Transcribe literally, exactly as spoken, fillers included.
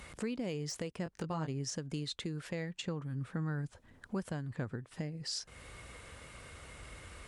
Three days they kept the bodies of these two fair children from earth with uncovered face.